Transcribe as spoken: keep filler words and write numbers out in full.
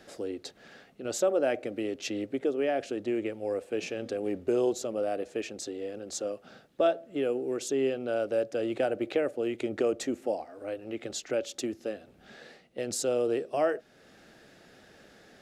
fleet. You know, some of that can be achieved because we actually do get more efficient and we build some of that efficiency in. And so, but, you know, we're seeing uh, that uh, you got to be careful. You can go too far, right? And you can stretch too thin. And so the art